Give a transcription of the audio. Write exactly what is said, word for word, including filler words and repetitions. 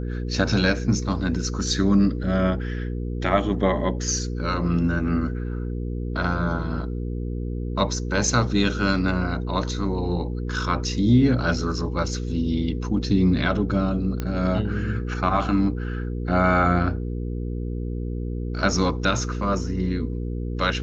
Ich hatte letztens noch eine Diskussion äh, darüber, ob es ähm, einen, äh, ob es besser wäre, eine Autokratie, also sowas wie Putin, Erdogan äh, Mhm. fahren, äh, also ob das quasi beisp